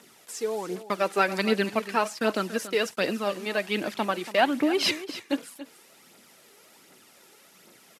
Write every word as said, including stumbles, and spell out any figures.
Ich wollte gerade sagen, wenn ihr den Podcast hört, dann wisst ihr es, bei Insa und mir, da gehen öfter mal die Pferde durch.